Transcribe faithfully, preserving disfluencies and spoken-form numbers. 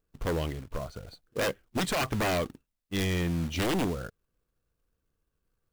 prolonging the process. Right. We talked about in January